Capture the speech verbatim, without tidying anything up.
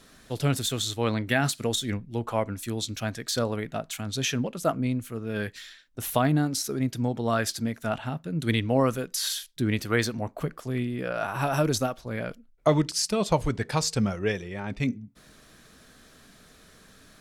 alternative sources of oil and gas, but also, you know, low carbon fuels and trying to accelerate that transition. What does that mean for the the finance that we need to mobilize to make that happen? Do we need more of it? Do we need to raise it more quickly? Uh, how, how does that play out? I would start off with the customer, really. I think